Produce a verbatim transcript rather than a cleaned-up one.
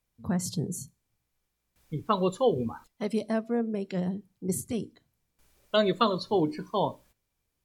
Questions. 你犯过错误吗？ Have you ever made a mistake? 当你犯了错误之后